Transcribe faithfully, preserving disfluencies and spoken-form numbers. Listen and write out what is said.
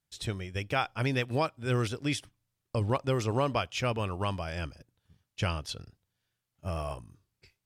to me. They got, I mean, they want, there was at least a run, there was a run by Chubb and a run by Emmett Johnson. Um,